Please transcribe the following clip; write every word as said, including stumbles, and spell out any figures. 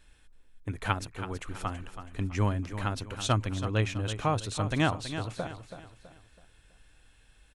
in the concept of which we find conjoined the concept of something in relation as cause to something else as a fact.